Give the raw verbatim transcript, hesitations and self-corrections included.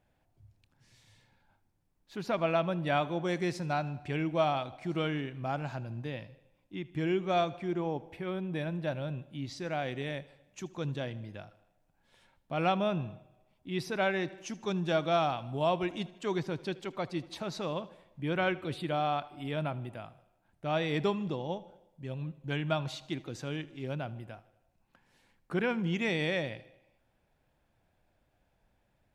술사 발람은 야고보에게서 난 별과 규를 말하는데 이 별과 규로 표현되는 자는 이스라엘의 주권자입니다. 발람은 이스라엘의 주권자가 모압을 이쪽에서 저쪽까지 쳐서 멸할 것이라 예언합니다. 다의 에돔도 멸망시킬 것을 예언합니다. 그런 미래에